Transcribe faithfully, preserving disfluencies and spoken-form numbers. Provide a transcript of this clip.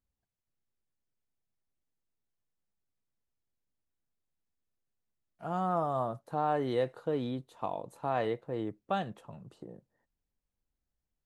啊，它也可以炒菜，也可以半成品。